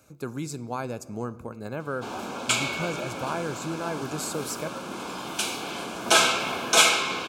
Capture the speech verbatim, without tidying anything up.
the reason why that's more important than ever is because as buyers, you and I, we're just so skeptical.